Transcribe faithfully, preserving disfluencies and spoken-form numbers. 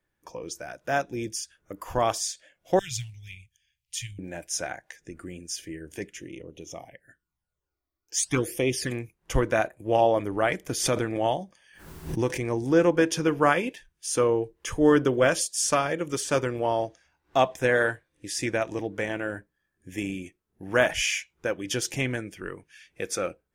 Close that. That leads across horizontally to Netzach, the green sphere, victory or desire. Still facing toward that wall on the right, the southern wall, looking a little bit to the right, so toward the west side of the southern wall, up there, you see that little banner, the Resh that we just came in through. It's a